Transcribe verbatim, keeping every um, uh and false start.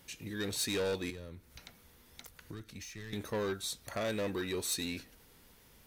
you're going to see all the um, rookie sharing cards. High number, you'll see